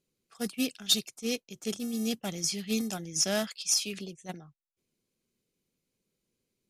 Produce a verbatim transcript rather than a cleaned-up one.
Le produit injecté est éliminé par les urines dans les heures qui suivent l'examen.